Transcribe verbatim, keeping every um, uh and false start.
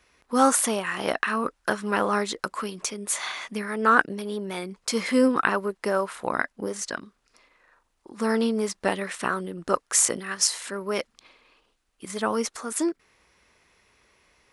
Well, say I, out of my large acquaintance, there are not many men to whom I would go for wisdom. Learning is better found in books, and as for wit, is it always pleasant?